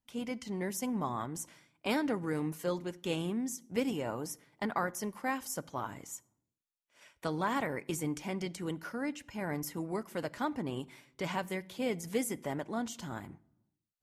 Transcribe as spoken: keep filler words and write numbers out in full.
catered to nursing moms, and a room filled with games, videos, and arts and crafts supplies. The latter is intended to encourage parents who work for the company to have their kids visit them at lunchtime.